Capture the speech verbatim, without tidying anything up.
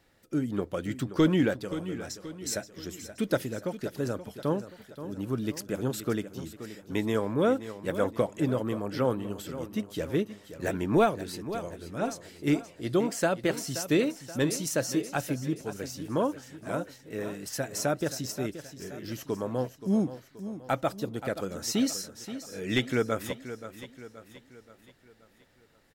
Eux, ils n'ont pas du tout connu la terreur de masse. Et ça, je suis tout à fait d'accord que c'est très important au niveau de l'expérience collective. Mais néanmoins, il y avait encore énormément de gens en Union soviétique qui avaient la mémoire de cette terreur de masse. Et, et donc, ça a persisté, même si ça s'est affaibli progressivement, hein, euh, ça, ça a persisté euh, jusqu'au moment où, à partir de quatre-vingt-six, euh, les clubs informels